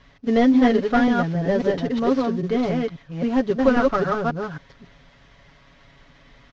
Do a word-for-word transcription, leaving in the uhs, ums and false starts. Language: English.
and then had to find them, and as it took most of the day, we had to put up our own.